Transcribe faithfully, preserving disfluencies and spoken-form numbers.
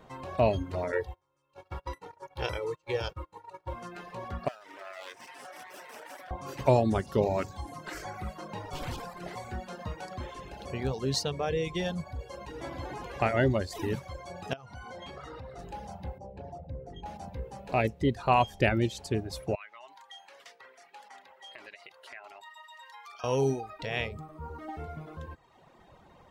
Oh no. Uh-oh, what you got? Oh my god. Are you gonna lose somebody again? I almost did. No. I did half damage to this Flygon, and then it hit counter. Oh, dang.